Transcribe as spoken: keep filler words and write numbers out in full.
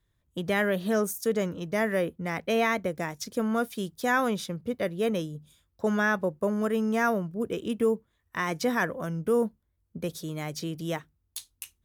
Idara Hills, tudun Idara na ɗaya daga cikin mafi kyawun shimfiɗar yanayi kuma babban wurin yawon buɗe ido a jihar Ondo da ke Najeriya.